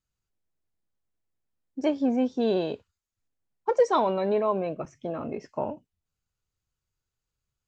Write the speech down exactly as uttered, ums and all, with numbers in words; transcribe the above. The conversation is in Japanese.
ぜひぜひ。ハチさんは何ラーメンが好きなんですか？